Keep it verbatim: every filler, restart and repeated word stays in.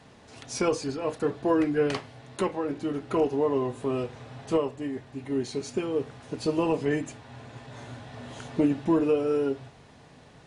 Celsius after pouring the copper into the cold water of uh, twelve degrees. So still, it's a lot of heat when you pour the